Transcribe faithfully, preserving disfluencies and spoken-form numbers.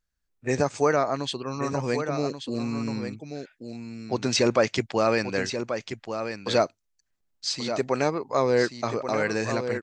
desde afuera a nosotros no Desde nos ven afuera a como nosotros no nos ven un como un potencial país que pueda vender. potencial país que pueda O vender. sea, O si sea, te pones a a ver, a, si te a pones ver desde a la ver